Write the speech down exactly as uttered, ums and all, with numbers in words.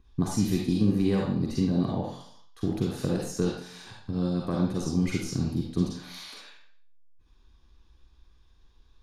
massive Gegenwehr und mithin dann auch Tote, Verletzte äh, bei den Personenschützern gibt. Und